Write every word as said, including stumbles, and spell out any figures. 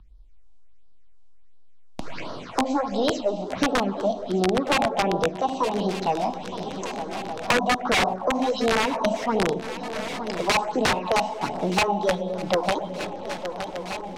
Aujourd'hui, je vais vous présenter une nouvelle gamme de caisses américaines au décor original et soigné. Voici la caisse Janguet dorée.